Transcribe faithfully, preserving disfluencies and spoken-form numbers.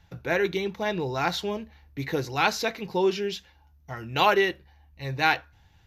a better game plan than the last one, because last second closures are not it, and that